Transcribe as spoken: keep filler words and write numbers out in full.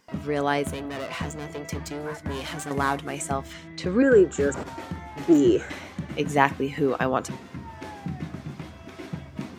Realizing that it has nothing to do with me has allowed myself to really just be exactly who I want to be.